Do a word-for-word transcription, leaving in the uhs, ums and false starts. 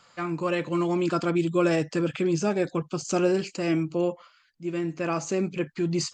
ancora economica, tra virgolette, perché mi sa che col passare del tempo diventerà sempre più dis